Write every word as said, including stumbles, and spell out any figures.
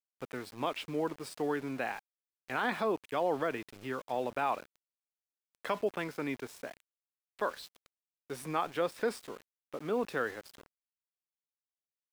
but there's much more to the story than that, and I hope y'all are ready to hear all about it. A couple things I need to say. First, this is not just history, but military history.